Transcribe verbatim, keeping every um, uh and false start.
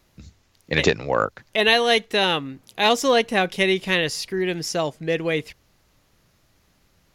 and it didn't work. And I liked, um, I also liked how Kenny kind of screwed himself midway through